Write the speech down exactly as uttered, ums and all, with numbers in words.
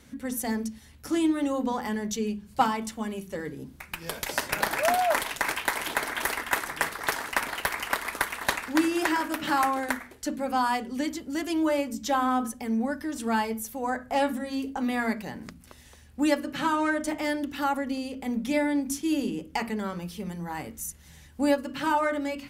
percent clean renewable energy by twenty thirty. Yes. We have the power to provide li living wage jobs and workers' rights for every American. We have the power to end poverty and guarantee economic human rights. We have the power to make